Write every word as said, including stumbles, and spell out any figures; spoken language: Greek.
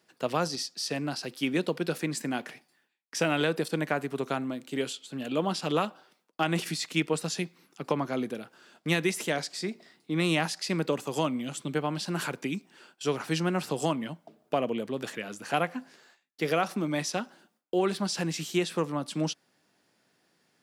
τα βάζεις σε ένα σακίδιο το οποίο το αφήνεις στην άκρη. Ξαναλέω ότι αυτό είναι κάτι που το κάνουμε κυρίως στο μυαλό μας, αλλά αν έχει φυσική υπόσταση, ακόμα καλύτερα. Μια αντίστοιχη άσκηση είναι η άσκηση με το ορθογώνιο, στην οποία πάμε σε ένα χαρτί, ζωγραφίζουμε ένα ορθογώνιο, πάρα πολύ απλό, δεν χρειάζεται χάρακα, και γράφουμε μέσα όλες μας τις ανησυχίες, προβληματισμούς.